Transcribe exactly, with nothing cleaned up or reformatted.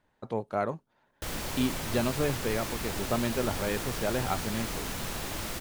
todo caro y ya no se despega porque justamente las redes sociales hacen eso.